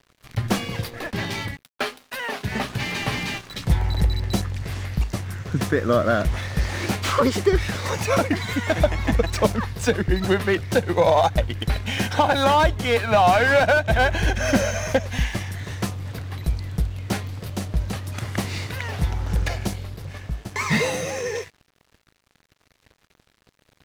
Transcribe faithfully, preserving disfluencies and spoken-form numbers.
It's a bit like that. What are you doing? What I'm doing with it, do I? I like it though.